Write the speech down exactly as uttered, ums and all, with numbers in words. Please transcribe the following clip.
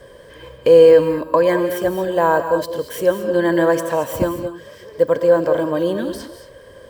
Eh, hoy anunciamos la construcción de una nueva instalación deportiva en Torremolinos,